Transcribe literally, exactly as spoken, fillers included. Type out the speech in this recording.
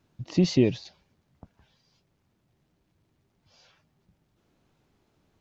D tissirt.